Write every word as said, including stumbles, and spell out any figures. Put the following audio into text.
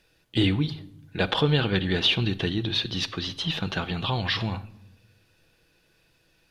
Eh oui, la première évaluation détaillée de ce dispositif interviendra en juin.